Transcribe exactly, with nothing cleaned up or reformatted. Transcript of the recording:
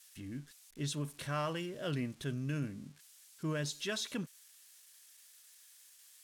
interview is with Carly Alinta Noon, who has just completed